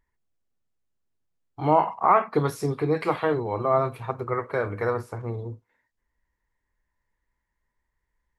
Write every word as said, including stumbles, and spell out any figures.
ما عك، بس يمكن يطلع حلو، والله اعلم. في حد جرب كده قبل كده، بس يعني